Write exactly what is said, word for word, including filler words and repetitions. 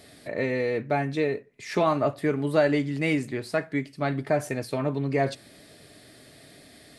Ee, bence şu an atıyorum uzayla ilgili ne izliyorsak büyük ihtimal birkaç sene sonra bunu gerçek